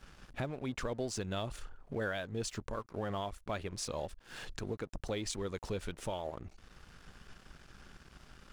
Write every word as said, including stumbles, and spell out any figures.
Haven't we troubles enough? Whereat Mister Parker went off by himself to look at the place where the cliff had fallen.